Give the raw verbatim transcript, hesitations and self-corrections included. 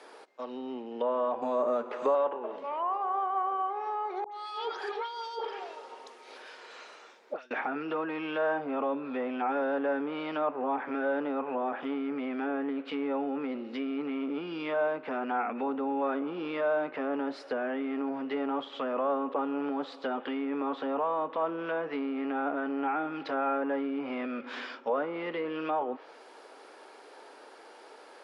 الله أكبر. الحمد لله رب العالمين الرحمن الرحيم مالك يوم الدين إياك نعبد وإياك نستعين اهدنا الصراط المستقيم صراط الذين أنعمت عليهم غير المغضوب